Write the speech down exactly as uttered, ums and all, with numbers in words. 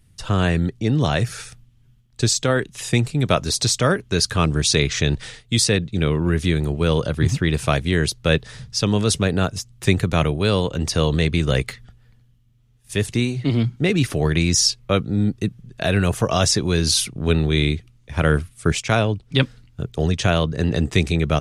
time in life to start thinking about this, to start this conversation. You said, you know, reviewing a will every mm-hmm. three to five years, but some of us might not think about a will until maybe like fifty, mm-hmm. maybe forties. Uh, it, I don't know. For us, it was when we had our first child, yep, uh, only child, and, and thinking about